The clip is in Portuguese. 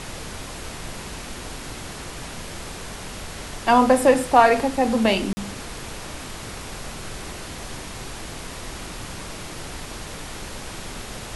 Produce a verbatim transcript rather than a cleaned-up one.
É uma pessoa histórica que é do bem.